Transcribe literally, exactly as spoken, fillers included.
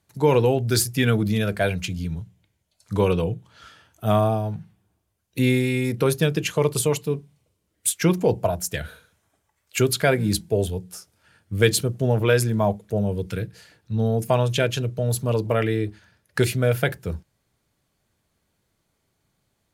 горе-долу от десетина години, да кажем, че ги има. Горе-долу. А, и той истината е, че хората са още се чуят какво отправят с тях. Чуят как да ги използват. Вече сме понавлезли малко по-навътре, но това не означава, че напълно сме разбрали какъв им е ефекта.